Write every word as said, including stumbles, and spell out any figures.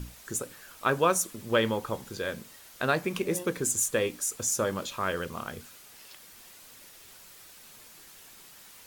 because like, I was way more confident. And I think it is because the stakes are so much higher in life.